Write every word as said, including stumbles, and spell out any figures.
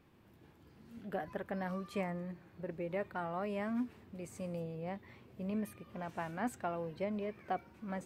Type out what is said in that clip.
nggak terkena hujan. Berbeda kalau yang di sini ya, ini meski kena panas, kalau hujan dia tetap masih